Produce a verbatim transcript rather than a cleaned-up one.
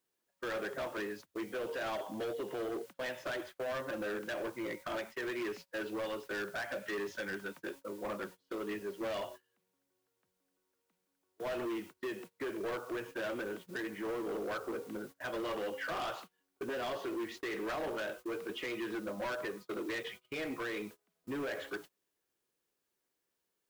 for other companies. We built out multiple plant sites for them, and their networking and connectivity, as, as well as their backup data centers at, the, at one of their facilities as well. One, we did good work with them, and it was very enjoyable to work with them and have a level of trust. But then also we've stayed relevant with the changes in the market so that we actually can bring new expertise